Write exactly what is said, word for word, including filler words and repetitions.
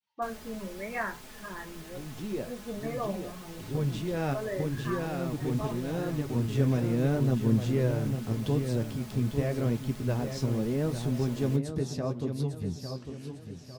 บางทีหนูไม่อยากทานกินไม่ลงนะคะ Bom dia, bom dia, bom dia, bom dia Mariana, bom dia a todos aqui que integram a equipe da Rádio São Lourenço, um bom dia muito especial a todos os ouvintes.